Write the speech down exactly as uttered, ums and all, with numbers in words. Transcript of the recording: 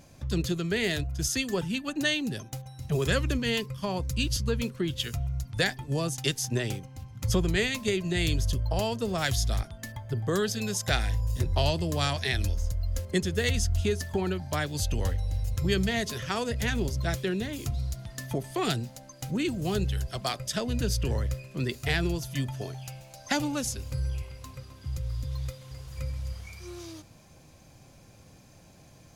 them to the man to see what he would name them. And whatever the man called each living creature, that was its name. So the man gave names to all the livestock, the birds in the sky, and all the wild animals. In today's Kids Corner Bible story, we imagine how the animals got their names. For fun, we wondered about telling the story from the animals' viewpoint. Have a listen.